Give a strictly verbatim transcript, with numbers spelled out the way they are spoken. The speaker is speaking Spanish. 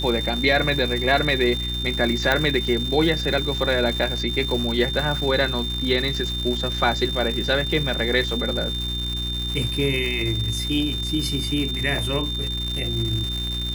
o de cambiarme, de arreglarme, de mentalizarme de que voy a hacer algo fuera de la casa. Así que como ya estás afuera, no tienes excusa fácil para decir, ¿sabes qué? Me regreso, ¿verdad? Es que sí, sí, sí, sí. Mirá, yo en,